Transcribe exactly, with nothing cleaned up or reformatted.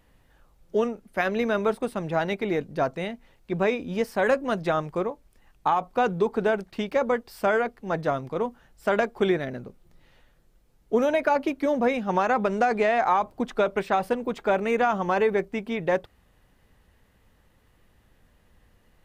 उन family members को समझाने के लिए जाते हैं कि भाई ये सड़क मत जाम करो, आपका दुख दर्द ठीक है बट सड़क मत जाम करो, सड़क खुली रहने दो। उन्होंने कहा कि क्यों भाई, हमारा बंदा गया है, आप कुछ कर, प्रशासन कुछ कर नहीं रहा, हमारे व्यक्ति की डेथ